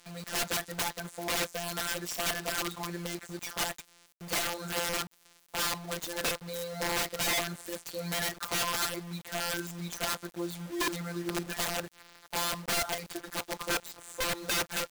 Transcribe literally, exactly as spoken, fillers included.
We contacted back and forth, and I decided that I was going to make the trek down there, um, which ended up being more like an hour and fifteen minute car ride because the traffic was really, really, really bad. Um, but I took a couple clips from the